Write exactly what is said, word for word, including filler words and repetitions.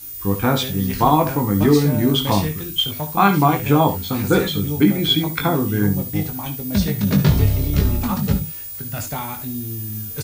Protest being barred from a U N News Conference. I'm Mike Jarvis and this is B B C Caribbean Report.